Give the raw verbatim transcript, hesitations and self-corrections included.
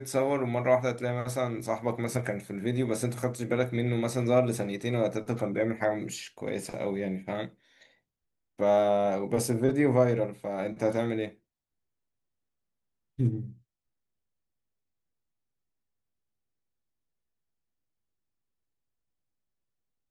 تصور ومرة واحدة تلاقي مثلا صاحبك مثلا كان في الفيديو بس انت خدتش بالك منه، مثلا ظهر لثانيتين ولا تلاتة كان بيعمل حاجة مش كويسة أوي يعني، فاهم؟ ف بس الفيديو فايرال، فانت هتعمل ايه؟